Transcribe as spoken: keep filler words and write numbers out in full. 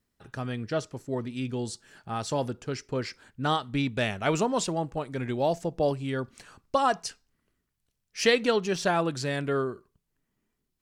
coming just before the Eagles uh, saw the tush push not be banned. I was almost at one point going to do all football here, but Shai Gilgeous-Alexander